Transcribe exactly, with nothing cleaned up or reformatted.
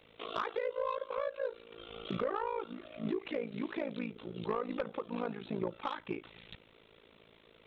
I gave you all them hundreds. Girl, you can't, you can't be, girl, you better put them hundreds in your pocket.